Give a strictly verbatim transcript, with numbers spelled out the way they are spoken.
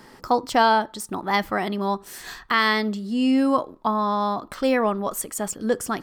culture, just not there for it anymore, and you are clear on what success looks like